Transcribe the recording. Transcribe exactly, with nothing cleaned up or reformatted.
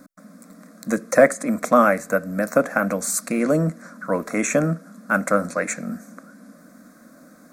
The text implies that method handles scaling, rotation, and translation.